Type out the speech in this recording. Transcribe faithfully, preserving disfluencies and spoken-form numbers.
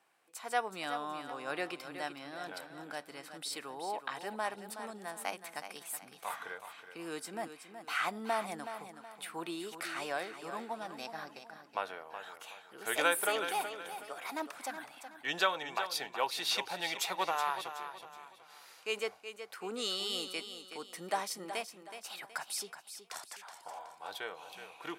찾아보면, 찾아보면 뭐 여력이 된다면 네. 전문가들의 솜씨로 아름아름 소문난 사이트가 꽤 있습니다. 아, 그래요? 아, 그래요? 그리고 요즘은, 요즘은 반만 해놓고, 해놓고 조리, 조리, 가열 이런 것만 내가 하게끔. 맞아요. 맞아요. 별게 다 있더라고요. 요란한 포장을 해요. 윤장호님이 마침 역시 시판용이 최고다 하셨죠. 이제, 이제 돈이 이제 뭐 든다 하시는데 재료값이 더 들어. 어, 맞아요. 맞아요. 그리고